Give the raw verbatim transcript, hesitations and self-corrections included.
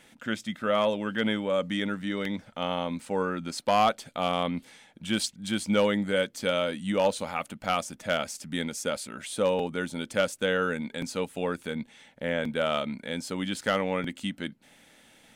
Christy Corral, we're going to uh, be interviewing um, for the spot. Um, just just knowing that uh, you also have to pass a test to be an assessor. So there's an attest there and, and so forth. And and um, and so we just kind of wanted to keep it